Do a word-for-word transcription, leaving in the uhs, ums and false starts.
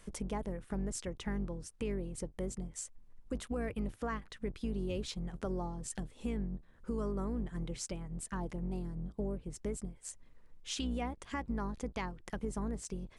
together from Mister Turnbull's theories of business, which were in flat repudiation of the laws of him who alone understands either man or his business, she yet had not a doubt of his honesty